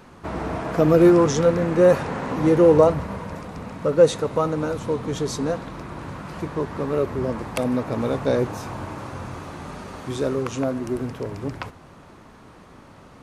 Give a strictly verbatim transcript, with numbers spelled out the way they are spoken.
Camry orijinalinde yeri olan bagaj kapağının hemen sol köşesine Pico kamera kullandık. Damla kamera gayet güzel, orijinal bir görüntü oldu.